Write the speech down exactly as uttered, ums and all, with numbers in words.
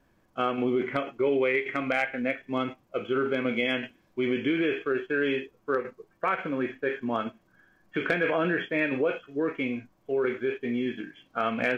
Um, we would co- go away, come back the next month, observe them again. We would do this for a series, for approximately six months to kind of understand what's working for existing users. Um, as